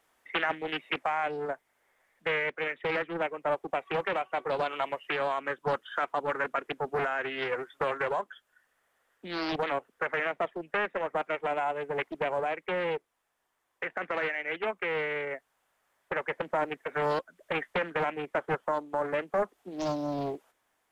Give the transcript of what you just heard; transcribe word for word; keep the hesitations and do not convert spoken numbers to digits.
sindicat municipal de prevenció i ajuda contra l'ocupació, que va estar aprovant una moció amb els vots a favor del Partit Popular i els dos de Vox. I, bueno, referint a aquest assumpte, se ens va traslladar des de l'equip de govern que estan treballant en ello, que, però que els temps de l'administració som molt lentos i,